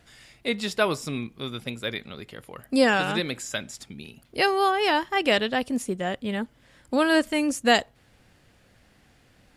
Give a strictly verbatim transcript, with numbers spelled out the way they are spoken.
It just, that was some of the things I didn't really care for. Yeah. Because it didn't make sense to me. Yeah, well, yeah, I get it. I can see that, you know. One of the things that